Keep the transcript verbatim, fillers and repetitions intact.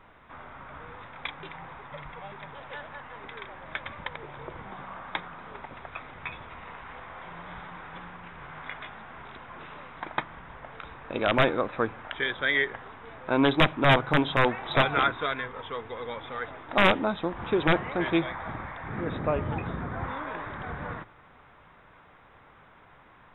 There you go, mate, I've got three. Cheers, thank you. And there's no, no other console stuff? Uh, no, that's, only, that's what I've got, I've got, sorry. Alright, that's all. Cheers, mate, thank Cheers, you. Mate. Your statements.